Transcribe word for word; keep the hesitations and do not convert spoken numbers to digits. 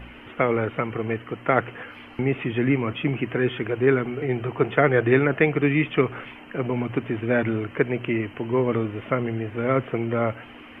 stavljajo sam promet kot tak. Mi si želimo čim hitrejšega dela in dokončanja del na tem krožišču. Bomo tudi izvedli kar nekaj pogovorov z samim izvajalcem, da